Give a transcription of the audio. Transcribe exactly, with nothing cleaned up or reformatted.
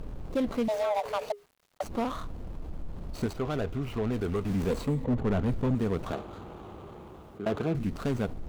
Quelle prévision sport? Ce sera la douze journée de mobilisation contre la réforme des retraites. La grève du treize avril